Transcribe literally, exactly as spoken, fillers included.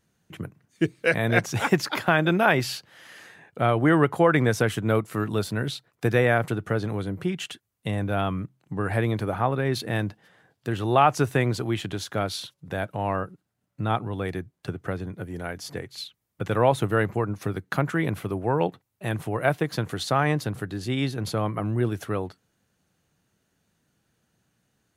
and it's it's kind of nice. Uh, we're recording this, I should note for listeners, the day after the president was impeached, and um, we're heading into the holidays, and there's lots of things that we should discuss that are not related to the President of the United States, but that are also very important for the country and for the world and for ethics and for science and for disease, and so I'm, I'm really thrilled